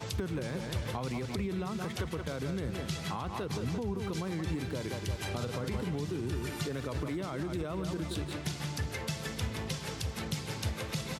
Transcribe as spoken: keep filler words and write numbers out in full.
அவர் எப்படியெல்லாம் கஷ்டப்பட்டாருன்னு ஆத்தர் ரொம்ப உருக்கமா எழுதியிருக்காரு. அதை படிக்கும் போது எனக்கு அப்படியே அழுகையா வந்துருச்சு.